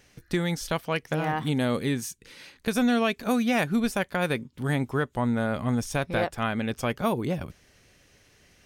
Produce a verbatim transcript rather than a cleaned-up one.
doing stuff like that, yeah. you know, is because then they're like, oh yeah, who was that guy that ran grip on the on the set that yep. time? And it's like, oh yeah,